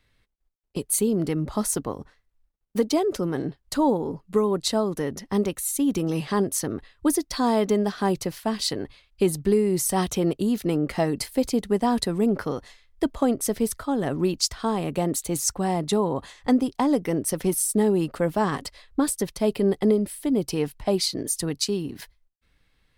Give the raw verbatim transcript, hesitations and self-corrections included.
It seemed impossible. The gentleman, tall, broad-shouldered, and exceedingly handsome, was attired in the height of fashion, his blue satin evening coat fitted without a wrinkle, the points of his collar reached high against his square jaw, and the elegance of his snowy cravat must have taken an infinity of patience to achieve.